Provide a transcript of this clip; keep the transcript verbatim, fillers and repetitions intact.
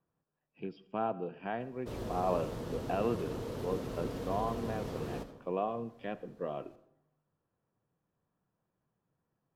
His father, Heinrich Mahler the Elder, was a stonemason at Cologne Cathedral.